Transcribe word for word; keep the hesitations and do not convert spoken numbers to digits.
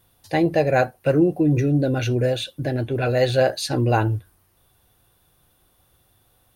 Està integrat per un conjunt de mesures de naturalesa semblant.